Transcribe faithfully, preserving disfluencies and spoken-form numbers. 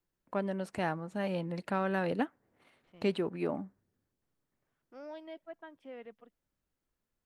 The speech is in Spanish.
cuando nos quedamos ahí en el Cabo La Vela, que Sí. llovió. Uy, no fue tan chévere porque